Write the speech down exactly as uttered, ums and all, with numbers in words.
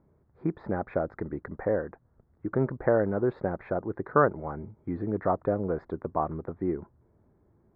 Heap snapshots can be compared. You can compare another snapshot with the current one using the drop-down list at the bottom of the view.